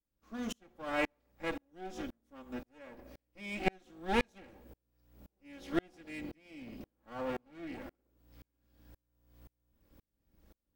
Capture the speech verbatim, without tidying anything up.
crucified, had risen from the dead. He is risen. He is risen indeed. Hallelujah.